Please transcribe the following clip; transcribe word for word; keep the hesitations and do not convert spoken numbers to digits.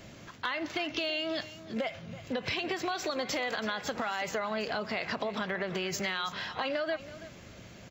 I'm thinking that the pink is most limited. I'm not surprised. There are only, okay, a couple of hundred of these now. I know they're